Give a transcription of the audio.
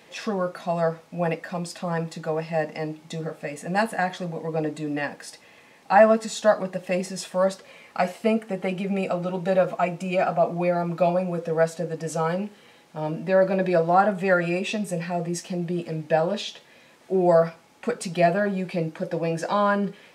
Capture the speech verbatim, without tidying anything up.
truer color when it comes time to go ahead and do her face. And that's actually what we're going to do next. I like to start with the faces first. I think that they give me a little bit of idea about where I'm going with the rest of the design. Um, there are going to be a lot of variations in how these can be embellished or put together. You can put the wings on,